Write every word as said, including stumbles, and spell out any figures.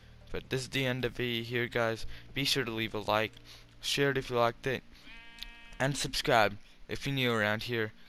But this is the end of the video here, guys. Be sure to leave a like, share it if you liked it, and subscribe if you're new around here.